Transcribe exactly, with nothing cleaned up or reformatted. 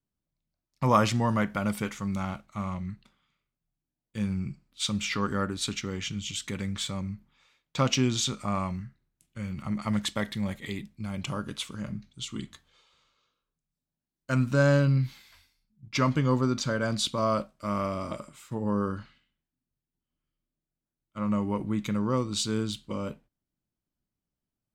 Elijah Moore might benefit from that um, in some short yardage situations, just getting some touches. Um, and I'm I'm expecting like eight, nine targets for him this week. And then jumping over the tight end spot uh, for, I don't know what week in a row this is, but